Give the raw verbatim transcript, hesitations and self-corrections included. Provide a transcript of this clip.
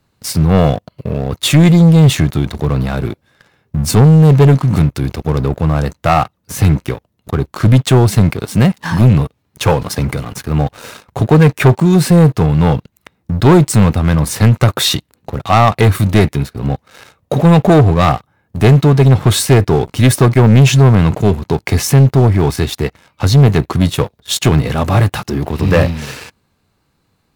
スのチューリンゲン州というところにあるゾンネベルク郡というところで行われた選挙。これ首長選挙ですね。はい、郡の長の選挙なんですけども、ここで極右政党のドイツのための選択肢、これ アーエフデー って言うんですけども、ここの候補が伝統的な保守政党、キリスト教民主同盟の候補と決選投票を制して初めて首長、市長に選ばれたということで、